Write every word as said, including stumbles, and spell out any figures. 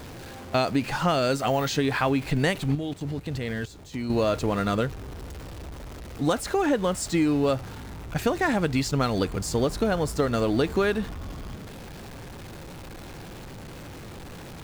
uh, because I want to show you how we connect multiple containers to uh, to one another. Let's go ahead. Let's do. Uh, I feel like I have a decent amount of liquid, so let's go ahead and let's throw another liquid.